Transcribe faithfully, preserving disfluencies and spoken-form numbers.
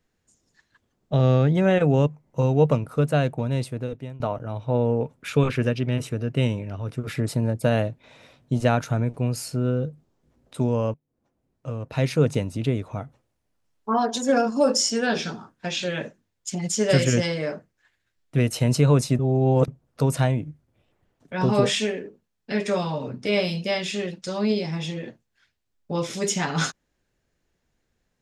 呃，因为我呃我本科在国内学的编导，然后硕士在这边学的电影，然后就是现在在一家传媒公司做呃拍摄剪辑这一块儿，哦，这是后期的是吗？还是前期的一就是些也有？对前期后期都都参与然后都做。是那种电影、电视、综艺，还是我肤浅了？